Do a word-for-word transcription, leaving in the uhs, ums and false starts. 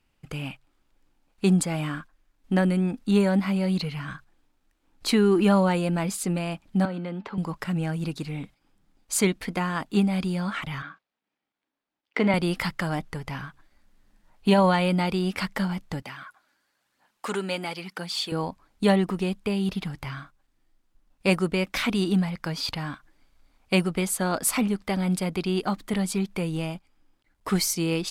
이르되 인자야 너는 예언하여 이르라. 주 여호와의 말씀에 너희는 통곡하며 이르기를 슬프다 이날이여 하라. 그날이 가까웠도다. 여호와의 날이 가까웠도다. 구름의 날일 것이요 열국의 때이리로다. 애굽에 칼이 임할 것이라. 애굽에서 살육당한 자들이 엎드러질 때에 구스의